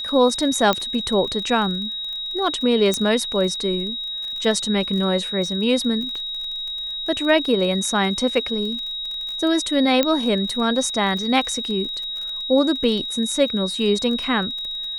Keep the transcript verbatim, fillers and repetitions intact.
caused himself to be taught to drum, not merely as most boys do, just to make a noise for his amusement, but regularly and scientifically, so as to enable him to understand and execute all the beats and signals used in camp